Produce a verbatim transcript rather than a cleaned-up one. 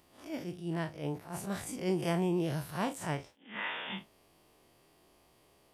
Ja, Regina, was macht sie denn gerne in ihrer Freizeit?